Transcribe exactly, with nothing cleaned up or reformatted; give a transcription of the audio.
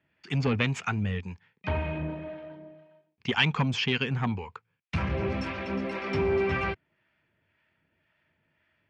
Insolvenz anmelden. Die Einkommensschere in Hamburg.